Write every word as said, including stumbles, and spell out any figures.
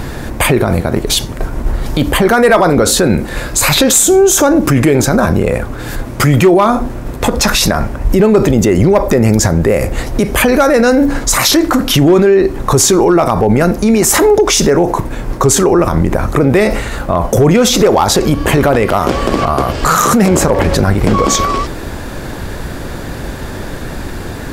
팔간회가 되겠습니다. 이 팔간회라고 하는 것은 사실 순수한 불교 행사는 아니에요. 불교와 토착신앙 이런 것들이 이제 융합된 행사인데, 이 팔간회는 사실 그 기원을 거슬러 올라가 보면 이미 삼국시대로 거슬러 올라갑니다. 그런데 고려시대에 와서 이 팔간회가 큰 행사로 발전하게 된 거죠.